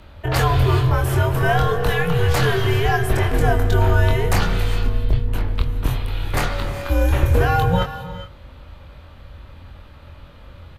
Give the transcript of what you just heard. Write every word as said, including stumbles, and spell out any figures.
Don't put myself out there, usually I stand up to it. Cause I